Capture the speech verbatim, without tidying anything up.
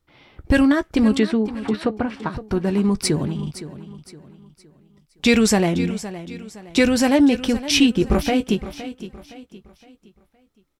Per un attimo Gesù fu sopraffatto dalle emozioni. Gerusalemme, Gerusalemme che uccidi i profeti,